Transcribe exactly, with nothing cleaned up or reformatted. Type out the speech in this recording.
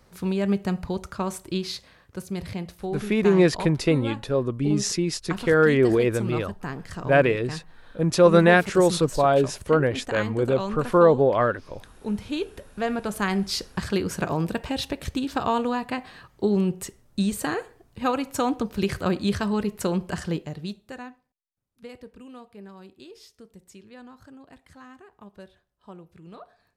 von mir mit dem Podcast ist, dass wir The feeding is continued till the bees cease to carry away the meal. That is, until the natural supplies furnish them with a preferable article. Und heute, wenn wir das ein bisschen aus einer anderen Perspektive anschauen und unseren Horizont und vielleicht auch euren Horizont ein bisschen erweitern. Wer der Bruno genau ist, tut der Silvia nachher noch erklären. Aber hallo Bruno.